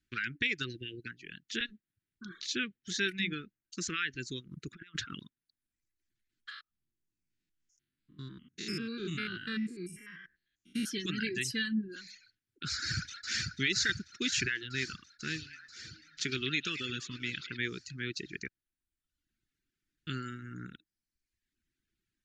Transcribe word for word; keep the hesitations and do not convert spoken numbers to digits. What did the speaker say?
蛮背的了吧？我感觉这这不是那个特斯拉也在做吗？都快量产了。嗯，理解这个圈子。没事，它不会取代人类的，在这个伦理道德的方面还没有还没有解决掉。嗯。